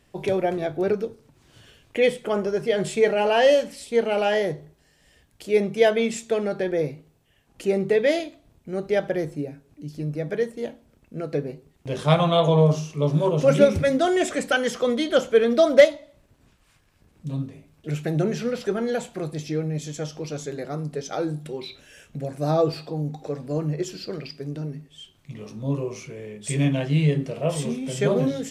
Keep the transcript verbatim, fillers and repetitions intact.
que ahora me acuerdo, que es cuando decían Sierra Laed, Sierra Laed, quien te ha visto no te ve, quien te ve no te aprecia, y quien te aprecia no te ve. ¿Dejaron algo los, los moros? Pues aquí? Los pendones que están escondidos, pero ¿en dónde? ¿Dónde? Los pendones son los que van en las procesiones, esas cosas elegantes, altos, bordados con cordones, esos son los pendones. ¿Y los moros eh, sí. tienen allí enterrados sí, los pendones? Según,